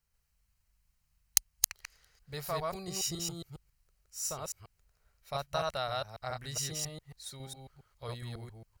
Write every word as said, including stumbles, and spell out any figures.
Befapunisi sas fatatat ablisi su oyuhu